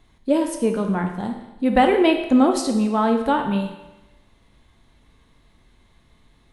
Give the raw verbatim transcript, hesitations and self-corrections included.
Yes, giggled Martha. You better make the most of me while you've got me.